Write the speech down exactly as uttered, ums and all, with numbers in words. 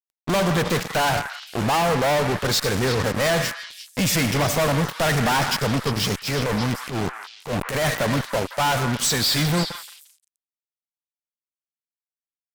logo detectar o mal, logo prescrever o remédio, enfim, de uma forma muito pragmática, muito objetiva, muito concreta, muito palpável, muito sensível.